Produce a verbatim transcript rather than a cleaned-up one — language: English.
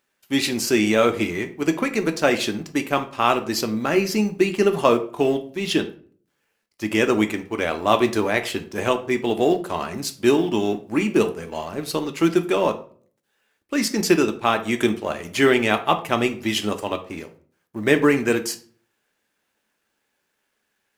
Vision C E O here with a quick invitation to become part of this amazing beacon of hope called Vision. Together we can put our love into action to help people of all kinds build or rebuild their lives on the truth of God. Please consider the part you can play during our upcoming Vision-a-thon appeal, remembering that it's